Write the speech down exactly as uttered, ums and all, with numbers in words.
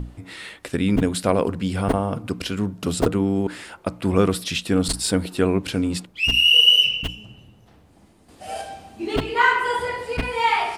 který neustále odbíhá dopředu, dozadu a tuhle roztříštěnost jsem chtěl přenést.